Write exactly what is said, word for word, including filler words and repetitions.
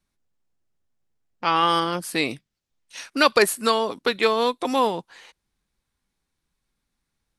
Ah, sí. No, pues no, pues yo como